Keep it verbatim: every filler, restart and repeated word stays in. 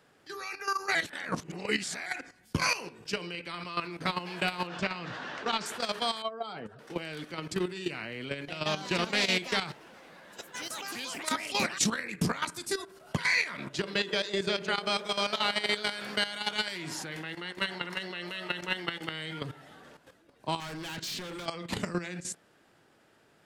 You're under arrest, he said. Boom! Jamaica man come downtown. Rastafari, welcome to the island of Jamaica. Kiss my foot, tranny prostitute. Bam! Jamaica is a tropical island paradise. Bang, bang, bang, bang, bang, bang, bang, bang, bang, bang, bang. Our national currency.